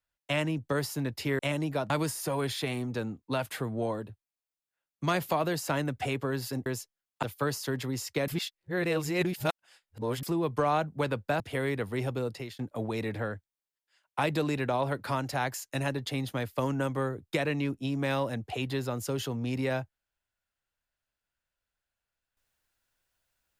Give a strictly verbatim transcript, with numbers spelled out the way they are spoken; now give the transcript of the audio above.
Annie burst into tears. Annie got, I was so ashamed and left her ward. My father signed the papers and the first surgery schedule. Flew abroad where the best period of rehabilitation awaited her. I deleted all her contacts and had to change my phone number, get a new email and pages on social media.